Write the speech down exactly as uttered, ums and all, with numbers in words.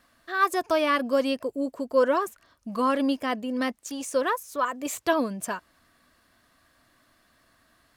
आज तयार गरिएको उखुको रस गर्मीका दिनमा चिसो र स्वादिष्ट हुन्छ।